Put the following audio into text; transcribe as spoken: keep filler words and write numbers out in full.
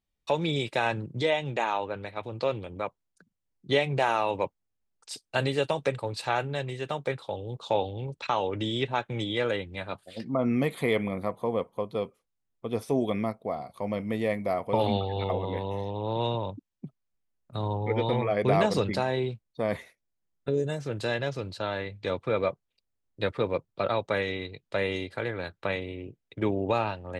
เขามีการแย่งดาวกันไหมครับคุณต้นเหมือนแบบแย่งดาวแบบอันนี้จะต้องเป็นของฉันอันนี้จะต้องเป็นของของเผ่านี้พรรคนี้อะไรอย่างเงี้ยครับมันไม่เคลมกันครับเขาแบบเขาจะเขาจะสู้กันมากกว่าเขาไม่ไม่แย่งดาวเขาอ๋อจะทำลายดาวกันเลยอ๋อเขาจะทำลายเฮ้ดาวกันทิ้งยน่าสนใจ ใช่เออน่าสนใจน่าสนใจเดี๋ยวเผื่อแบบเดี๋ยวเผื่อแบบเอาไปไปเขาเรียกอะไรไปดูบ้างอะไร